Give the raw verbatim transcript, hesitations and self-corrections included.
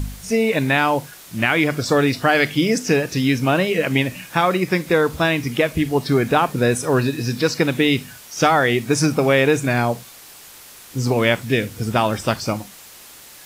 and now now you have to store these private keys to, to use money. I mean, how do you think they're planning to get people to adopt this? Or is it, is it just going to be, sorry, this is the way it is now. This is what we have to do because the dollar sucks so much.